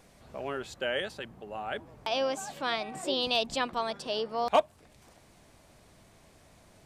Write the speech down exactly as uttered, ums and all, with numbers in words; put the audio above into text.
If I want her to stay, I say bleib. It was fun seeing it jump on the table. Hop.